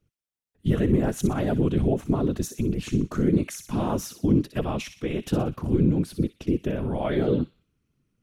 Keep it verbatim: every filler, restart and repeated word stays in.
Jeremias Meyer wurde Hofmaler des englischen Königspaars und er war später Gründungsmitglied der Royal